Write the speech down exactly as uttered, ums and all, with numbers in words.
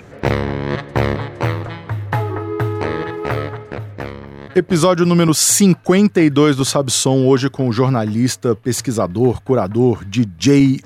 Episódio número cinquenta e dois do Sabe Som, hoje com o jornalista, pesquisador, curador, D J